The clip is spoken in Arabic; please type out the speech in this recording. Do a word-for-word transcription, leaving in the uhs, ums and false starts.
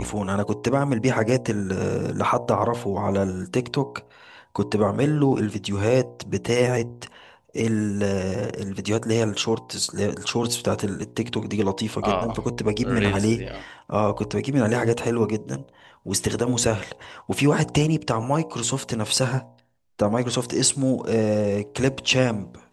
تليفون. انا كنت بعمل بيه حاجات ال- لحد اعرفه على التيك توك. كنت بعمل له الفيديوهات بتاعه ال- الفيديوهات اللي هي الشورتس اللي هي الشورتس بتاعت ال- التيك توك دي لطيفة جدا، اه، فكنت بجيب من الريلز عليه. دي، اه. اه كنت بجيب من عليه حاجات حلوة جدا، واستخدامه سهل. وفي واحد تاني بتاع مايكروسوفت نفسها، بتاع مايكروسوفت اسمه آه كليب تشامب.